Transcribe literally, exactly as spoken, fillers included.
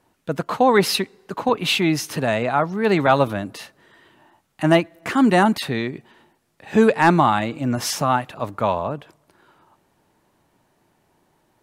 But the core issue, the core issues today are really relevant, and they come down to, who am I in the sight of God?